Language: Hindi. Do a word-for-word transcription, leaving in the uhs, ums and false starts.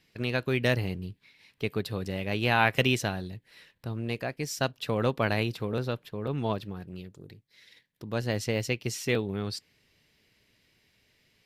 करने का कोई डर है नहीं कि कुछ हो जाएगा, ये आखिरी साल है। तो हमने कहा कि सब छोड़ो, पढ़ाई छोड़ो, सब छोड़ो, मौज मारनी है पूरी। तो बस ऐसे ऐसे किस्से हुए उस